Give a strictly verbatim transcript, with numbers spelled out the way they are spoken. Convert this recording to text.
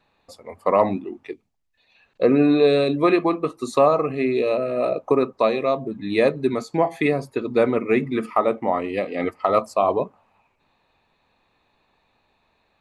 مثلا في رمل وكده. ال- الفولي بول باختصار هي كرة طايرة باليد، مسموح فيها استخدام الرجل في حالات معينة، يعني في حالات صعبة.